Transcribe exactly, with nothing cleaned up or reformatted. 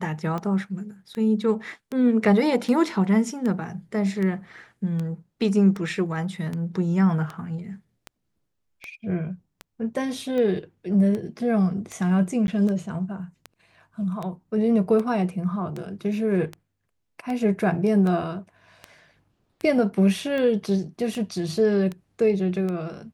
打交道什么的，所以就嗯，感觉也挺有挑战性的吧。但是嗯，毕竟不是完全不一样的行业。是，但是你的这种想要晋升的想法很好，我觉得你的规划也挺好的，就是开始转变的，变得不是只就是只是对着这个